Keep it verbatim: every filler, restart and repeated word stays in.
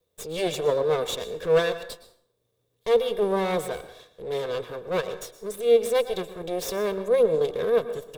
usual emotion, correct? Eddie Garraza, the man on her right, was the executive producer and ringleader of the